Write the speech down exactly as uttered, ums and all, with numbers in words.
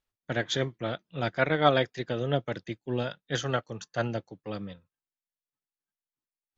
Per exemple, la càrrega elèctrica d'una partícula és una constant d'acoblament.